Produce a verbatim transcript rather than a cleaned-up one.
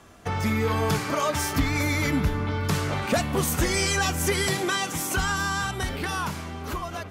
Ti oprostim, kad pustila si me.